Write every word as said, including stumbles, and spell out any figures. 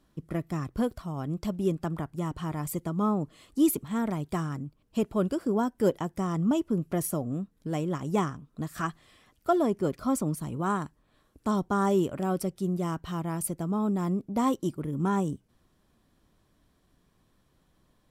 ประกาศเพิกถอนทะเบียนตำรับยาพาราเซตามอลยี่สิบห้ารายการเหตุผลก็คือว่าเกิดอาการไม่พึงประสงค์หลายๆอย่างนะคะก็เลยเกิดข้อสงสัยว่าต่อไปเราจะกินยาพาราเซตามอลนั้นได้อีกหรือไม่